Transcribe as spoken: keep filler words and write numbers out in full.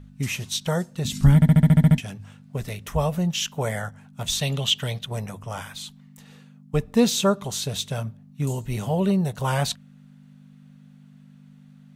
You should start this practice with a twelve inch square of single-strength window glass. With this circle system, you will be holding the glass